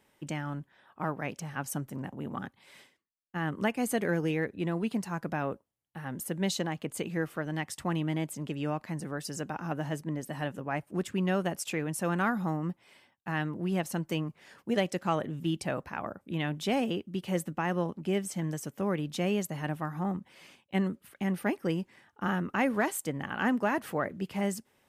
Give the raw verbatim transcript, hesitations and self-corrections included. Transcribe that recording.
down our right to have something that we want. Um, like I said earlier, you know, we can talk about um, submission. I could sit here for the next twenty minutes and give you all kinds of verses about how the husband is the head of the wife, which we know that's true. And so in our home, um, we have something, we like to call it veto power. You know, Jay, because the Bible gives him this authority, Jay is the head of our home. And, and frankly, um, I rest in that. I'm glad for it because